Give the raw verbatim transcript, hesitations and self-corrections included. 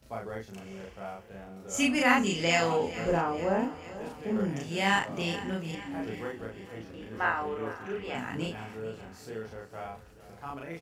vibration in the aircraft. And uh, Sibirati Leo Brower, un dia de Novi Mauro Giuliani. Combination